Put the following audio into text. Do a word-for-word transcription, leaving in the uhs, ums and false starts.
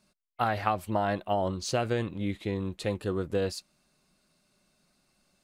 I have mine on seven. You can tinker with this.